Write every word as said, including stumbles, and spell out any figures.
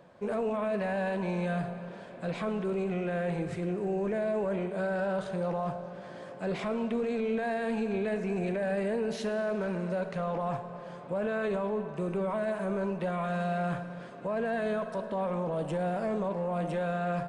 أو علانية. الحمد لله في الأولى والآخرة. الحمد لله الذي لا ينسى من ذكره ولا يرد دعاء من دعاه ولا يقطع رجاء من رجاه.